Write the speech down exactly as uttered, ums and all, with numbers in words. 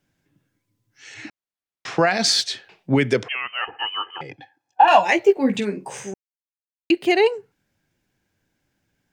Pressed with the... Oh, I think we're doing cr- Are you kidding?